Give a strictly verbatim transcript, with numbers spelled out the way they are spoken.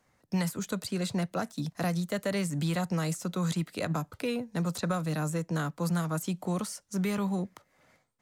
Dnes už to příliš neplatí. Radíte tedy sbírat na jistotu hříbky a babky nebo třeba vyrazit na poznávací kurz sběru hub?